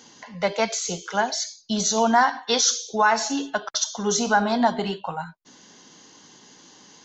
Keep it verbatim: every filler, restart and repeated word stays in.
D'aquests segles, Isona és quasi exclusivament agrícola.